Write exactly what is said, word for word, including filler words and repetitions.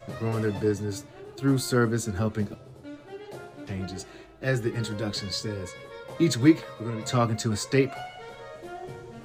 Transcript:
growing their business through service and helping changes. As the introduction says, each week we're going to be talking to a state